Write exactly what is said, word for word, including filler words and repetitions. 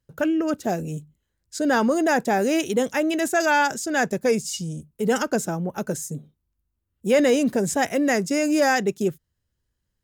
kallo tare. Suna murna tare idan an yi nasara, suna takaici idan aka samu akasi. Yanayin kan sa ‘yan Najeriya da ke